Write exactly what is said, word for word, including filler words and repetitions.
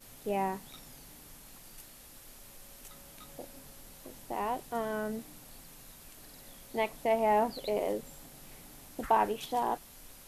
Yeah. So that's that. Um, next I have is the Body Shop